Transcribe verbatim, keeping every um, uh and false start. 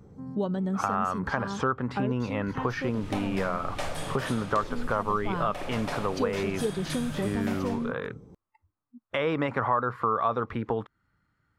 um, kind of serpentining and pushing the uh, pushing the Dark Discovery up into the wave to uh, a make it harder for other people